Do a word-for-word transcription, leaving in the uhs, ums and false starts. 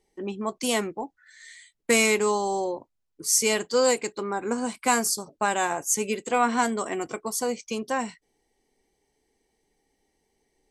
al mismo tiempo, pero cierto de que tomar los descansos para seguir trabajando en otra cosa distinta es